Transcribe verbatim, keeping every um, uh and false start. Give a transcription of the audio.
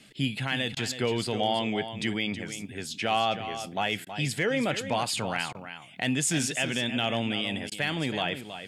He kind of just goes along with doing his, his job, his life. He's very much bossed around. And this is evident not only in his family life,